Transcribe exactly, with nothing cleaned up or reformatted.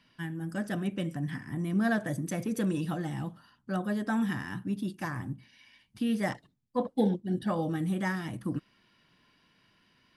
มันมันก็จะไม่เป็นปัญหาในเมื่อเราตัดสินใจที่จะมีเขาแล้วเราก็จะต้องหาวิธีการที่จะควบคุมคอนโทรลมันให้ได้ถูก